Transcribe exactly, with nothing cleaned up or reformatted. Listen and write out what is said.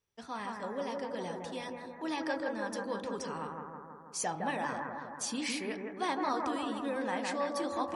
之后啊，和乌来哥哥聊天，乌来哥哥呢就给我吐槽：“小妹儿啊，其实外貌对于一个人来说，就好比